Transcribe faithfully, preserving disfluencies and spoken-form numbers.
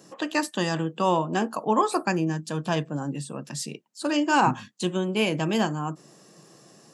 ポッドキャストやると、なんかおろそかになっちゃうタイプなんですよ、私。それが自分でダメだな。